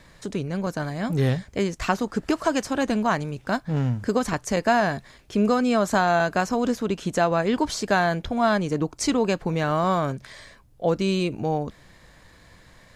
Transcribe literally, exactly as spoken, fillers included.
수도 있는 거잖아요. 예. 근데 다소 급격하게 철회된 거 아닙니까? 음. 그거 자체가 김건희 여사가 서울의 소리 기자와 일곱 시간 통화한 이제 녹취록에 보면 어디 뭐